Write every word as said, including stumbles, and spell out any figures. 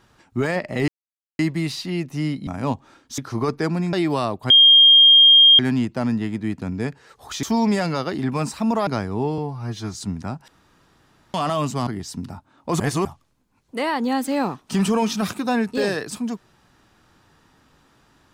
왜 A, B, C, D인가요? 그것 때문인가 이와 관련이 있다는 얘기도 있던데 혹시 수미양가가 일 번 사물함인가요? 하셨습니다. 아나운서 하겠습니다. 어서 오세요. 네, 안녕하세요. 김초롱 씨는 학교 다닐 때 예. 성적